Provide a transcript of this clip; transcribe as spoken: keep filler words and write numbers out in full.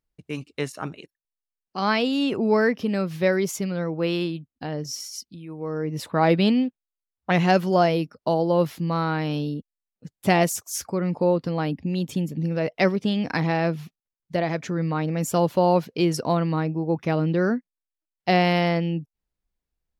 I think is amazing. I work in a very similar way as you were describing. I have like all of my tasks, quote unquote, and like meetings and things like that. Everything I have that I have to remind myself of is on my Google Calendar. And